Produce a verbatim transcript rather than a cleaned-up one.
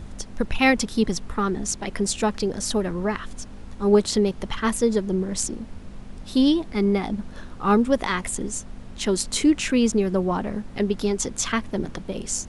prepared to keep his promise by constructing a sort of raft on which to make the passage of the Mersey. He and Neb, armed with axes, chose two trees near the water and began to attack them at the base.